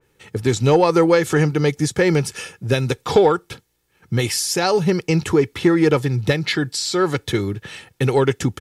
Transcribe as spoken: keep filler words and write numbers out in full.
If there's no other way for him to make these payments, then the court may sell him into a period of indentured servitude in order to